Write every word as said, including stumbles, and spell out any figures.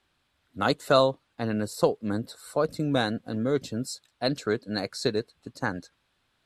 Night fell, and an assortment of fighting men and merchants entered and exited the tent.